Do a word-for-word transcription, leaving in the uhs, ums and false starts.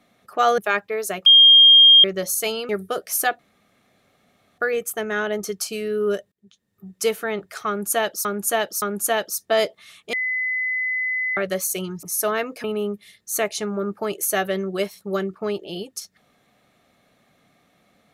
quality factors, I they're the same. Your book separates them out into two different concepts, concepts, concepts, but in are the same. So I'm combining section one point seven with one point eight.